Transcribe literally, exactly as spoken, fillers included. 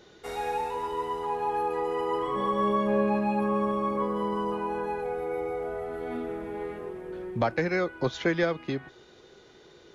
බටහිර ඔස්ට්‍රේලියාව කියපු